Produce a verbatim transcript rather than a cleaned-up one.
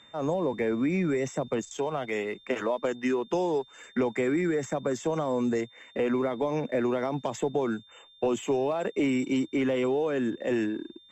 No, lo que vive esa persona que, que lo ha perdido todo, lo que vive esa persona donde el huracán, el huracán pasó por, por su hogar y, y, y le llevó el, el,